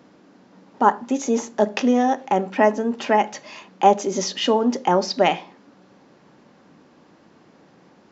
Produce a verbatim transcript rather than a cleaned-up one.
but this is a clear and present threat as is shown elsewhere